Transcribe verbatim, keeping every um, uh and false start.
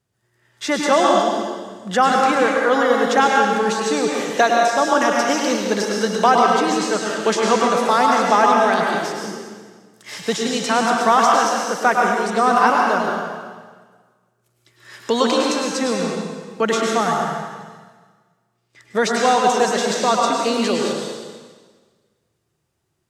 She had told John and Peter earlier in the chapter, in verse two, that someone had taken the, the body of Jesus. So was she hoping to find his body miraculously? Did she need time to process the fact that he was gone? I don't know. But looking into the tomb, what did she find? Verse twelve, it says that she saw two angels